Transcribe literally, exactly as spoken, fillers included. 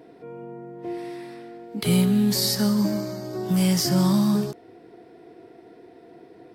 đêm sâu nghe gió